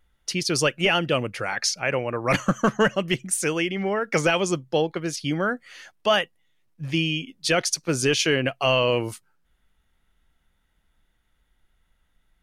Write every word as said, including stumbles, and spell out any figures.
Tiso's like, yeah, I'm done with Drax. I don't want to run around being silly anymore, because that was the bulk of his humor. But the juxtaposition of